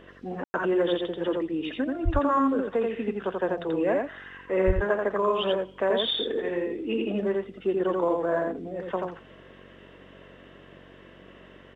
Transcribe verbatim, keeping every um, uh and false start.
a wiele rzeczy zrobiliśmy. No i to nam w tej chwili procentuje, dlatego że też i inwestycje drogowe są